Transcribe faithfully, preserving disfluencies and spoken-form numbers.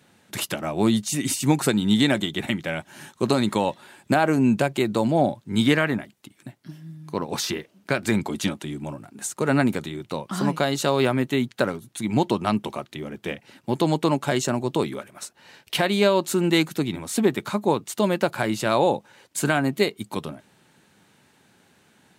ときたらおい一目散に逃げなきゃいけないみたいなことにこうなるんだけども、逃げられないっていうね、この教えが善行一のというものなんです。これは何かというと、その会社を辞めていったら次元なんとかって言われて、元々の会社のことを言われます。キャリアを積んでいくときにも全て過去勤めた会社を連ねていくことになる。